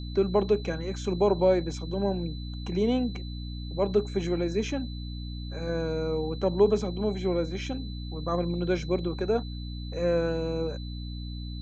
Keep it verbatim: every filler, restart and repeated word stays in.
دول برضك يعني اكسل باور باي بيستخدمهم كليننج، وبرضك فيجواليزيشن، آه وتابلو بستخدمه فيجواليزيشن وبعمل منه داشبورد وكده. آه